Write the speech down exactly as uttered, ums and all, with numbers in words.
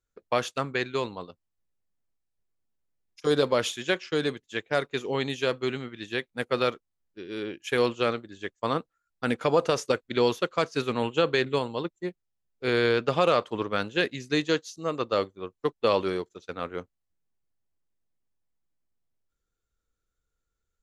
Baştan belli olmalı. Şöyle başlayacak, şöyle bitecek. Herkes oynayacağı bölümü bilecek. Ne kadar e, şey olacağını bilecek falan. Hani kaba taslak bile olsa kaç sezon olacağı belli olmalı ki e, daha rahat olur bence. İzleyici açısından da daha güzel olur. Çok dağılıyor yoksa senaryo.